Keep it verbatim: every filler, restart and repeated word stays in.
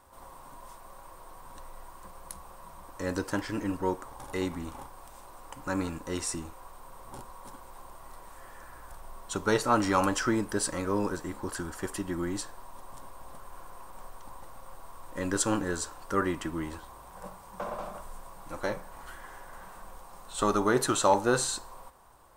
and the tension in rope A B, I mean A C. So based on geometry, this angle is equal to fifty degrees, and this one is thirty degrees. Okay, so the way to solve this